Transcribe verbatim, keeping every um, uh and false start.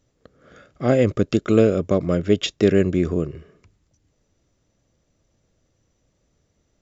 I Am particular about My Vegetarian Bee Hoon